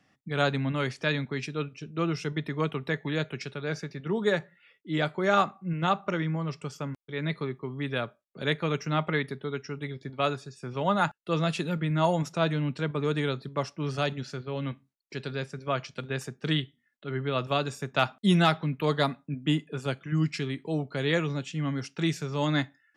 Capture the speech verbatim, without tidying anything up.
gradimo novi stadion koji će doduše biti gotov tek u ljeto četrdeset druge i ako ja napravim ono što sam prije nekoliko videa rekao da ću napraviti, to da ću odigrati dvadeset sezona, to znači da bi na ovom stadionu trebali odigrati baš tu zadnju sezonu četrdeset dva četrdeset tri, to bi bila dvadeseta i nakon toga bi zaključili ovu karijeru, znači imam još tri sezone